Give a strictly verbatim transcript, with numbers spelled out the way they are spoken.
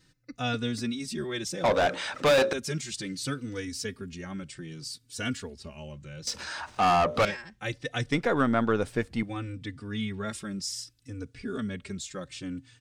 Uh, there's an easier way to say all that, that. But that's interesting. Certainly, sacred geometry is central to all of this. Uh, but yeah. I, th- I think I remember the fifty-one degree reference in the pyramid construction